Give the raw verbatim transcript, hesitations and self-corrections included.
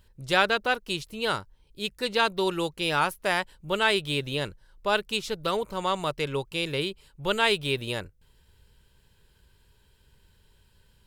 जैदातर किश्तियां इक जां दो लोकें आस्तै बनाई गेदियां न, पर किश द'ऊं थमां मते लोकें लेई बनाई गेदियां न।